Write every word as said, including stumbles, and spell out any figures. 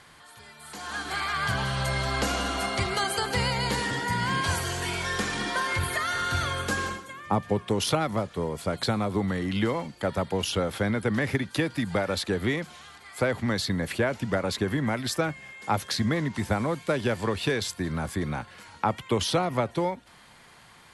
Από το Σάββατο θα ξαναδούμε ήλιο, κατά πως φαίνεται, μέχρι και την Παρασκευή θα έχουμε συννεφιά. Την Παρασκευή μάλιστα αυξημένη πιθανότητα για βροχές στην Αθήνα. Από το Σάββατο